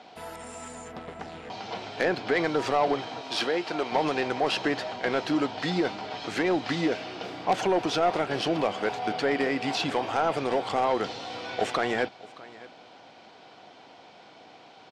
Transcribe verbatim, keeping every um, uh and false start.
Handbangende vrouwen, zwetende mannen in de moshpit en natuurlijk bier. Veel bier. Afgelopen zaterdag en zondag werd de tweede editie van Havenrock gehouden. Of kan je het...